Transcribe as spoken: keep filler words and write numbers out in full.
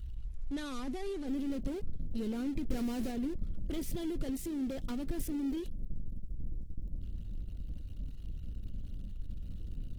నా ఆదాయ వనరులతో ఎలాంటి ప్రమాదాలు, ప్రశ్నలు కలిసి ఉండే అవకాశం ఉంది?